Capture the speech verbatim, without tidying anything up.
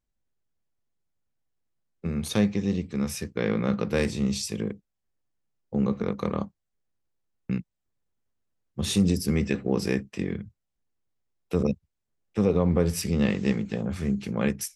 うん、サイケデリックな世界をなんか大事にしてる音楽だから、うん、まあ、真実見てこうぜっていう、ただ、ただ頑張りすぎないでみたいな雰囲気もありつ